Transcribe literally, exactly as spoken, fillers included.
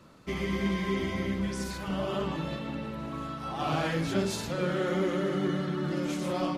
I just heard